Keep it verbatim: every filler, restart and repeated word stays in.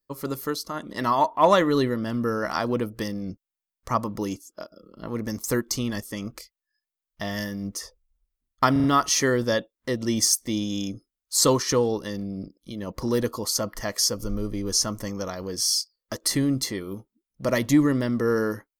for the first time. And all, all I really remember, I would have been probably, uh, I would have been thirteen, I think. And I'm not sure that at least the social and, you know, political subtext of the movie was something that I was attuned to. But I do remember